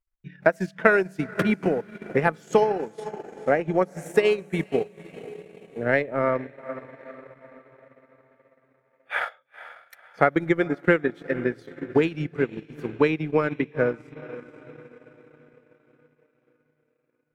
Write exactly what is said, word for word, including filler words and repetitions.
That's his currency. People, they have souls, right? He wants to save people, right? Um, so I've been given this privilege, and this weighty privilege. It's a weighty one because